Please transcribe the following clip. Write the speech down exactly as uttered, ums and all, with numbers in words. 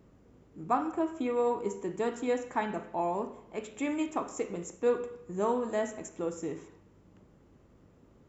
Bunker fuel is the dirtiest kind of oil extremely toxic when spilled though less explosive